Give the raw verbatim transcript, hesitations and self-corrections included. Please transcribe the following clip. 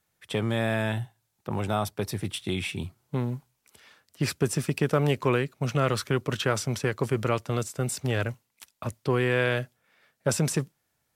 v čem je to možná specifičtější? Hmm. Těch specifik je tam několik, možná rozkryju, proč já jsem si jako vybral tenhle ten směr. A to je, já jsem si